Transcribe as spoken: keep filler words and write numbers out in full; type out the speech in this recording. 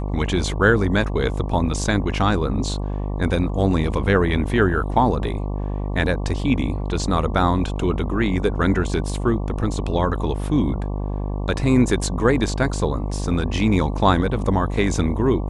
which is rarely met with upon the Sandwich Islands, and then only of a very inferior quality, and at Tahiti does not abound to a degree that renders its fruit the principal article of food, attains its greatest excellence in the genial climate of the Marquesan group,